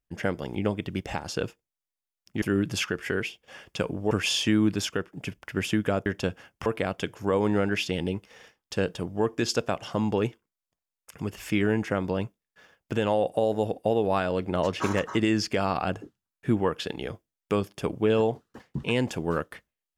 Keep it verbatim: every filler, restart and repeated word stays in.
and trembling. You don't get to be passive. You're through the scriptures to pursue the script, to, to pursue God, to work out, to grow in your understanding, to to work this stuff out humbly, with fear and trembling, but then all all the all the while acknowledging that it is God who works in you, both to will and to work